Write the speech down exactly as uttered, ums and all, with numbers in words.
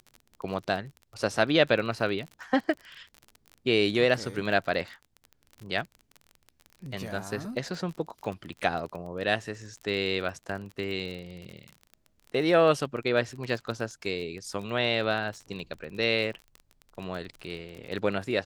como tal. O sea, sabía, pero no sabía que yo era su Ok. primera pareja, ¿ya? Entonces, Ya. eso es un poco complicado, como verás, es este bastante tedioso porque hay veces muchas cosas que son nuevas, tiene que aprender, como el que el buenos días,